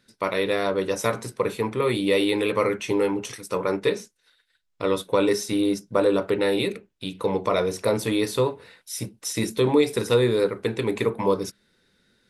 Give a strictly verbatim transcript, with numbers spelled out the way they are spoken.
para ir a Bellas Artes, por ejemplo, y ahí en el barrio chino hay muchos restaurantes a los cuales sí vale la pena ir y como para descanso y eso, si, si estoy muy estresado y de repente me quiero como descansar